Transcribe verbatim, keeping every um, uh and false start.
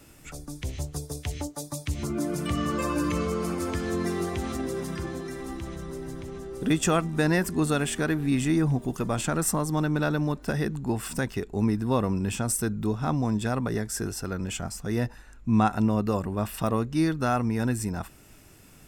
ریچارد بنت، گزارشگر ویژه حقوق بشر سازمان ملل متحد، گفته که امیدوارم نشست دوحه منجر به یک سلسله نشست‌های معنادار و فراگیر در میان ذی‌نفران